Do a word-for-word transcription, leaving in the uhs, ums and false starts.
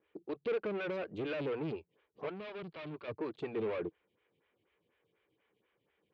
ఉత్తర కన్నడ జిల్లాలోని హొన్నావర్ తాలూకాకు చెందినవాడు.